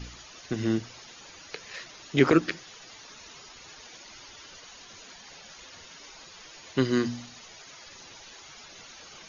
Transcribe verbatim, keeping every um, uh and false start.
Ujú. Yo creo que... ujú.